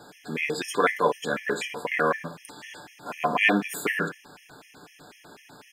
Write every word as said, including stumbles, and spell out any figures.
to me is what I call gender self-harm. Um, I'm the third